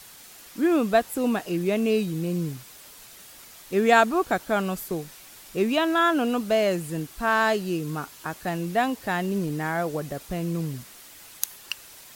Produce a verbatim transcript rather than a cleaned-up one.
Wimu betel ma ewia na eyi n'anim. Ewia abro kakra no so, ewia na ano no bezin pa ye ma akandanka ni nyinara wada pen no mu.